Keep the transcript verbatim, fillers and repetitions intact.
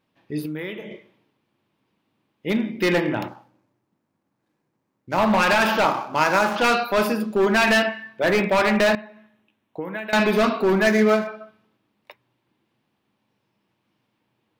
is made in Telangana. Now Maharashtra. Maharashtra first is Koyna Dam, very important dam. Koyna Dam is on Koyna River.